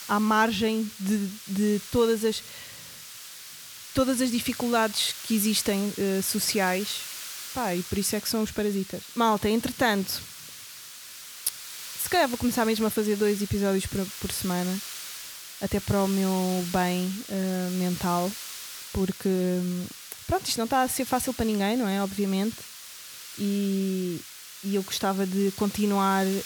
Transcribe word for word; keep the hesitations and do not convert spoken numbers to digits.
à margem de, de todas as todas as dificuldades que existem uh, sociais. Pá, e por isso é que são os parasitas. Malta, entretanto, se calhar vou começar mesmo a fazer dois episódios por, por semana, até para o meu bem uh, mental, porque pronto, isto não está a ser fácil para ninguém, não é? Obviamente, e, e eu gostava de continuar